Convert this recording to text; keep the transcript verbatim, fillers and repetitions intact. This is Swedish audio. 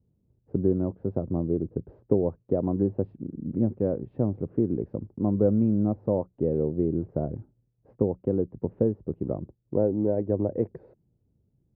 så blir man också så att man vill typ stalka. Man blir så ganska känslofylld liksom. Man börjar minnas saker och vill så här stalka lite på Facebook ibland. Med, med gamla ex.